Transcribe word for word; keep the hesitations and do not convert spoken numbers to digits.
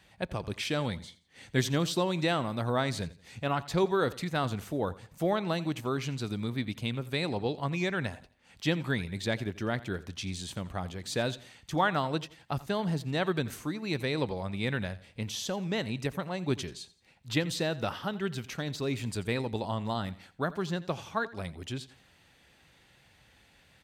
at public showings. There's no slowing down on the horizon. In October of two thousand four, foreign language versions of the movie became available on the internet. Jim Green, executive director of the Jesus Film Project, says, "To our knowledge, a film has never been freely available on the internet in so many different languages." Jim said the hundreds of translations available online represent the heart languages